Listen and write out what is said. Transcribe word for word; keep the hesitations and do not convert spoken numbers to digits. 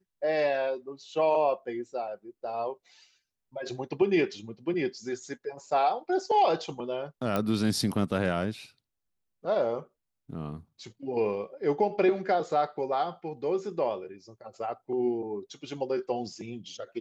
é, no shopping, sabe, e tal. Mas muito bonitos, muito bonitos. E se pensar, é um preço ótimo, né? É, duzentos e cinquenta reais. É. Ah. Tipo, eu comprei um casaco lá por doze dólares. Um casaco tipo de moletomzinho, de